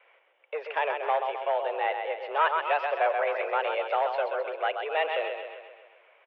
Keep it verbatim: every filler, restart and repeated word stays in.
is kind of multifold in that it's not just about raising money, it's also, Ruby, like you mentioned,